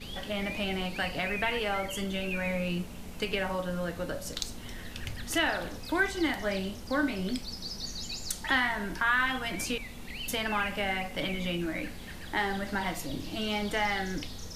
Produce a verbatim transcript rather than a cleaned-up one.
in a panic like everybody else in January to get a hold of the liquid lipsticks. So, fortunately for me, um, I went to Santa Monica at the end of January um, with my husband. And um,